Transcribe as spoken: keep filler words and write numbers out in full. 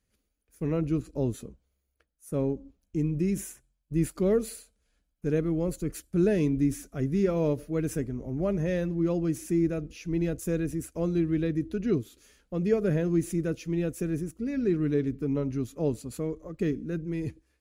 for non-Jews also. So in this discourse, the Rebbe wants to explain this idea of, wait a second, on one hand, we always see that Shmini Atzeres is only related to Jews. On the other hand, we see that Shmini Atzeres is clearly related to non-Jews also. So, okay, let me